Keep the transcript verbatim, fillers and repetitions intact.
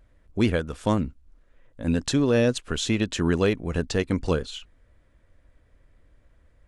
We had the fun, and the two lads proceeded to relate what had taken place.